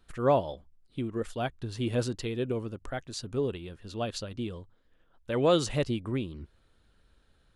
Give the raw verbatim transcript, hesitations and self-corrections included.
After all, he would reflect as he hesitated over the practicability of his life's ideal, there was Hetty Green.